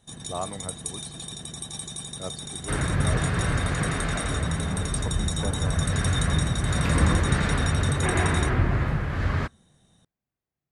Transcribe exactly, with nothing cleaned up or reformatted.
Planung halt berücksichtigen. Dazu gehört zum Beispiel Shopping Center.